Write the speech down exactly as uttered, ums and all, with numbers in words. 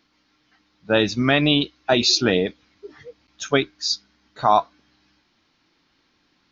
There's many a slip 'twixt cup